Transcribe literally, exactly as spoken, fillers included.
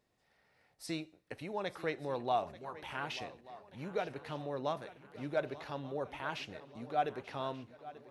See, if you want to create more love, more passion, you got to become more loving. You got to become more passionate. You got to become